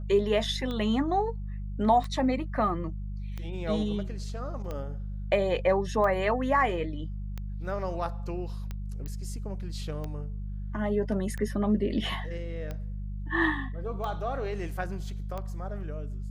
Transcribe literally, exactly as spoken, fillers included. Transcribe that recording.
ele é chileno norte-americano. Sim, é o, e, como é que ele chama? É, é o Joel e a Ellie. Não, não, o ator. Eu esqueci como que ele chama. Ai, eu também esqueci o nome dele. É. Mas eu adoro ele, ele faz uns TikToks maravilhosos.